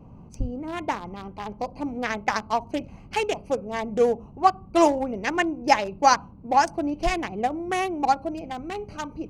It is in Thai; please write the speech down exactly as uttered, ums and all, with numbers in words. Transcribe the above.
ชี้หน้าด่านางกลางโต๊ะทำงานกลางออฟฟิศให้เด็กฝึกงานดูว่ากูเนี่ยนะมันใหญ่กว่าบอสคนนี้แค่ไหนแล้วแม่งบอสคนนี้นะแม่งทำผิด